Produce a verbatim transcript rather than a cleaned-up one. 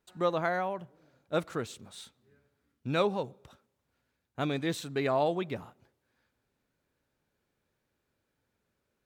Brother Harold, of Christmas. No hope. I mean, this would be all we got.